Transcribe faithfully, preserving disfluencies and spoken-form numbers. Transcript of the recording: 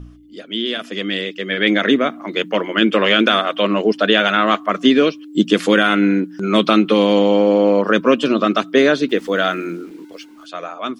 y a mí hace que me, que me venga arriba, aunque por momentos, lógicamente, a todos nos gustaría ganar más partidos y que fueran no tantos reproches, no tantas pegas y que fueran pues más al avance.